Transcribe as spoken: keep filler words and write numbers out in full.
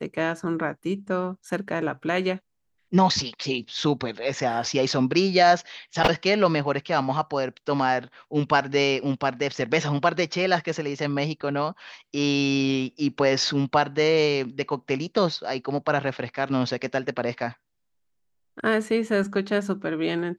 te quedas un ratito cerca de la playa. No, sí, sí, súper. O sea, si hay sombrillas, ¿sabes qué? Lo mejor es que vamos a poder tomar un par de, un par de cervezas, un par de chelas que se le dice en México, ¿no? Y, y pues un par de, de coctelitos ahí como para refrescarnos, no sé qué tal te parezca. Ah, sí, se escucha súper bien.